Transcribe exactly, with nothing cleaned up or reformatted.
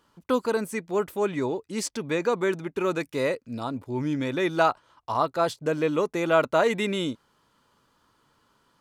Cryptocurrency portfolio ಇಷ್ಟ್ ಬೇಗ ಬೆಳ್ದ್ಬಿಟಿರೋದಕ್ಕೆ ನಾನ್ ಭೂಮಿ ಮೇಲೇ ಇಲ್ಲ, ಆಕಾಶ್ದಲ್ಲೆಲ್ಲೋ ತೇಲಾಡ್ತಾ ಇದೀನಿ!